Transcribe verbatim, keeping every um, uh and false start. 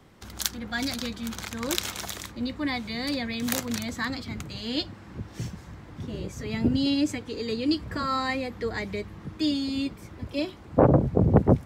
Ada banyak jenis sus. Ini pun ada yang rainbow punya, sangat cantik. Okay, so yang ni sakit ialah unicorn, yang tu ada teeth. Okay.